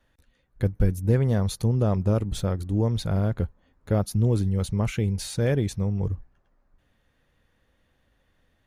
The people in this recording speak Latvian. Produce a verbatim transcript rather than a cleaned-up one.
Kad pēc deviņām stundām darbu sāks Domes ēka, kāds noziņos mašīnas sērijas numuru?